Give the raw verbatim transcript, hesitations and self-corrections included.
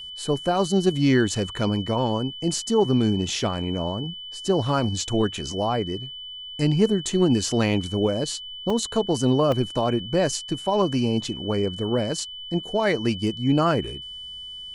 So thousands of years have come and gone, and still the moon is shining on, still Hymen's torch is lighted. And hitherto in this land of the West, most couples in love have thought it best to follow the ancient way of the rest and quietly get united.